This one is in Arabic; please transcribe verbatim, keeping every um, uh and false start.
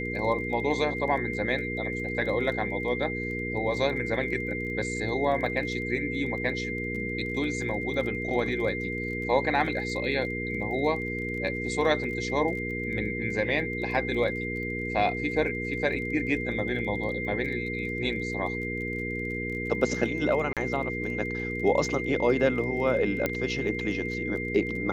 هو الموضوع ظاهر طبعا من زمان، انا مش محتاج اقول لك على الموضوع ده، هو ظاهر من زمان جدا، بس هو ما كانش ترندي وما كانش التولز موجوده بالقوه دي دلوقتي. فهو كان عامل احصائيه ان هو في سرعه انتشاره من من زمان لحد دلوقتي، ففي فرق في فرق كبير جدا ما بين الموضوع ما بين الاثنين بصراحه. طب بس خليني الاول انا عايز اعرف منك هو اصلا اي اي ده اللي هو الارتفيشال انتليجنس